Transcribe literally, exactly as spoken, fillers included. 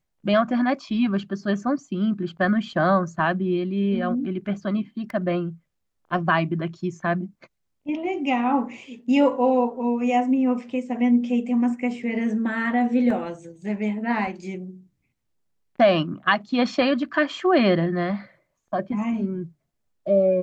bem alternativo, as pessoas são simples, pé no chão, sabe? Ele, é um- Hum, ele personifica bem a vibe daqui, sabe? que legal. E o, o, o Yasmin, eu fiquei sabendo que aí tem umas cachoeiras maravilhosas, é verdade? Tem. Aqui é cheio de cachoeira, né? Só que Ai, assim,